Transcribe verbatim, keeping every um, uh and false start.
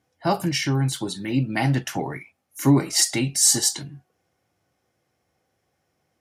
Health insurance was made mandatory through a state system.